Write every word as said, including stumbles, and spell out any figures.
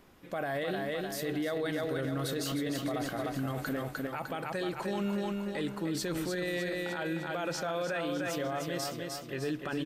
Para él, para él sería bueno, pero no sé si viene para acá, no creo. creo Aparte el Kun, el Kun se fue al Barça ahora y se va a Messi, es el pan.